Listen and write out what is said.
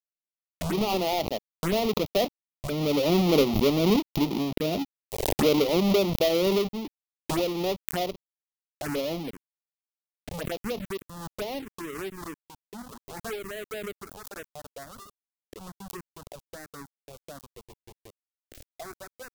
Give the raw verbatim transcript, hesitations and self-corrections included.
بمعنى آخر هنالك فرق بين العمر الزمني للإنسان والعمر البيولوجي والمظهر العمري. فقد يبدو الإنسان في عمر الستين وهو ما زال في العمر الأربعين نتيجة الأسباب الثابتة في الجسم، أو قد